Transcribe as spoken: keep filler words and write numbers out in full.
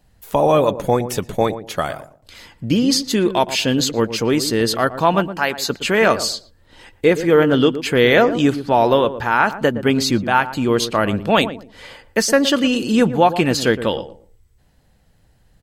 Follow a point-to-point trail. These two options or choices are common types of trails. If you're in a loop trail, you follow a path that brings you back to your starting point. Essentially, you walk in a circle.